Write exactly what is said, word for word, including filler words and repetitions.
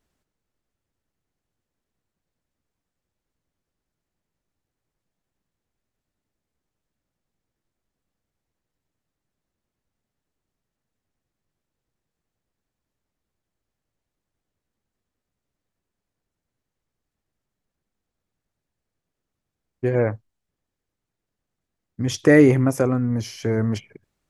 ياه. مش تايه مثلا، مش مش